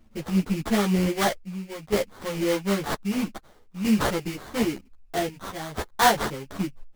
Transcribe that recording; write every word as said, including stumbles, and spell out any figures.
If you can tell me what you will get for your worst deed, you shall be free, and shall I shall keep